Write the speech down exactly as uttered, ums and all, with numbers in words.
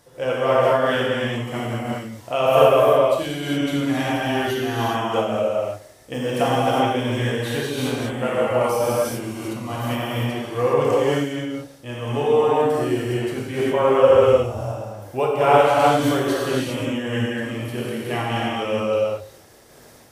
at Rock Garden uh, for about two, two and a half years now. And uh, in the time that I've been here, it's just been an incredible process to, to my family to grow with you in the Lord, to, to be a part of uh, what God's doing for His kingdom here in Tilden County.